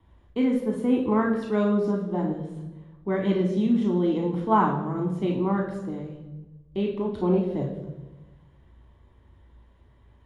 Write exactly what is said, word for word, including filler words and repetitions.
It is the Saint Mark's Rose of Venice, where it is usually in flower on Saint Mark's Day, April twenty-fifth.